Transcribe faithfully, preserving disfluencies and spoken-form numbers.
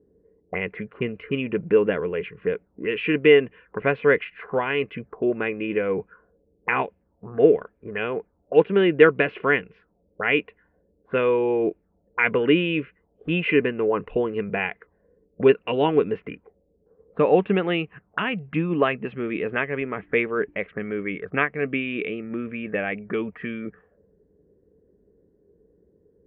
and to continue to build that relationship. It should have been Professor X trying to pull Magneto out more, you know? Ultimately, they're best friends, right? So, I believe he should have been the one pulling him back, with along with Mystique. So, ultimately, I do like this movie. It's not going to be my favorite X-Men movie. It's not going to be a movie that I go to